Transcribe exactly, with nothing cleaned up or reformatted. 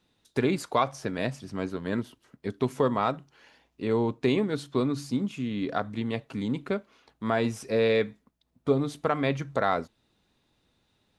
três, quatro semestres, mais ou menos, eu tô formado. Eu tenho meus planos, sim, de abrir minha clínica, mas é planos para médio prazo.